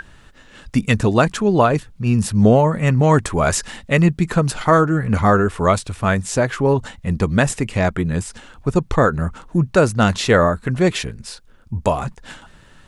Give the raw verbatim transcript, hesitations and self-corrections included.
The intellectual life means more and more to us, and it becomes harder and harder for us to find sexual and domestic happiness with a partner who does not share our convictions. But